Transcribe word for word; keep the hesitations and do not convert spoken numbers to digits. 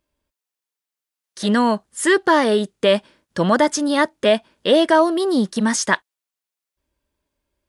昨日スーパーへ行って友達に会って映画を見に行きました。